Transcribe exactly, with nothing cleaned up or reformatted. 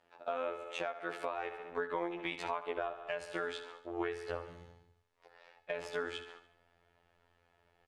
of chapter five, we're going to be talking about Esther's wisdom. Esther's